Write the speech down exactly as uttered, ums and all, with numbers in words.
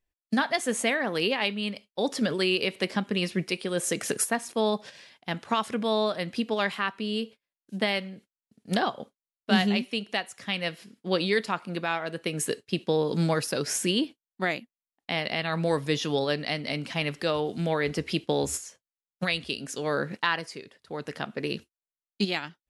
Not necessarily. I mean, ultimately, if the company is ridiculously successful and profitable and people are happy, then no. But mm-hmm. I think that's kind of what you're talking about are the things that people more so see. Right. And, and are more visual and, and, and kind of go more into people's rankings or attitude toward the company. Yeah.